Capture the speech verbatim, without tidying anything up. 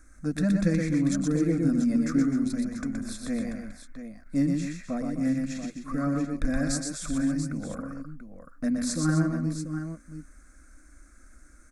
The temptation was greater than the intruder was able to withstand. Inch by inch he crowded past the swing door, and silently